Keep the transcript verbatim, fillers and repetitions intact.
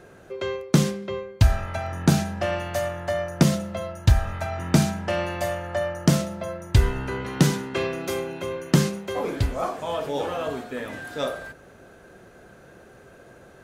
어, 지금 돌아가고 있대요. 자.